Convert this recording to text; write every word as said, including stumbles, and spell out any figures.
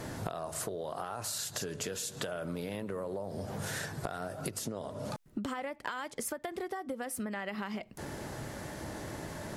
uh, for us to just uh, meander along. Uh, it's not. Bharat आज स्वतंत्रता दिवस मना रहा है।